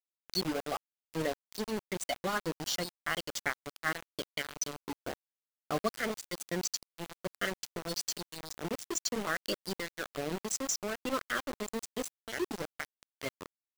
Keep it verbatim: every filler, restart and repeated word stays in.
give you a lot, you know, giving Prince that login will show you how to get traffic, how to get found in Google, uh, what kind of systems to use, what kind of tools to use, and this is to market either your own business or if you don't have a business, this can be your practice business.